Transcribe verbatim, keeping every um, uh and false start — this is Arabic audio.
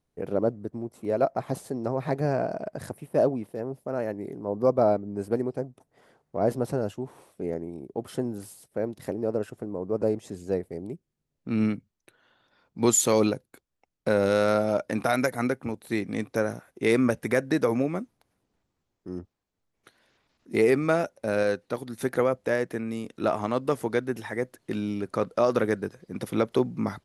الرماد بتموت فيها، لا احس ان هو حاجه خفيفه قوي، فاهم؟ فانا يعني الموضوع بقى بالنسبه لي متعب، وعايز مثلا اشوف يعني اوبشنز، فاهم؟ تخليني اقدر اشوف الموضوع ده يمشي ازاي، فاهمني؟ امم بص هقول لك. آه، انت عندك عندك نقطتين. انت يا اما تجدد عموما، امم. يا اما آه تاخد الفكره بقى بتاعت اني لا هنضف واجدد الحاجات اللي قد اقدر اجددها. انت في اللابتوب